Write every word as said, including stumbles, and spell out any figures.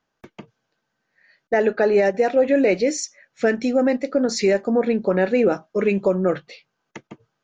La localidad de Arroyo Leyes fue antiguamente conocida como Rincón Arriba o Rincón Norte.